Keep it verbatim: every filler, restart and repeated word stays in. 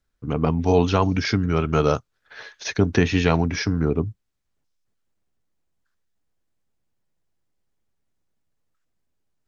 Ya ben bu olacağımı düşünmüyorum ya da sıkıntı yaşayacağımı düşünmüyorum.